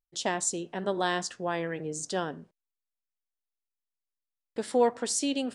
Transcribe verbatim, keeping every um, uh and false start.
chassis and the last wiring is done. Before proceeding